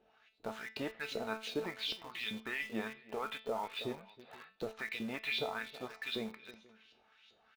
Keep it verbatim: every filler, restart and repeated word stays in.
Das Ergebnis einer Zwillingsstudie in Belgien deutet darauf hin, dass der genetische Einfluss gering ist.